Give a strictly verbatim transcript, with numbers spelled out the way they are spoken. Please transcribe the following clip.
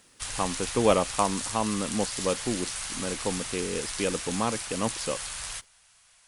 han förstår att han, han måste vara ett hot när det kommer till spelet på marken också.